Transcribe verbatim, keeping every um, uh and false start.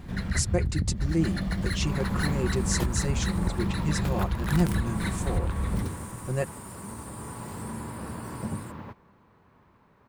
expected to believe that she had created sensations which his heart had never known before, and that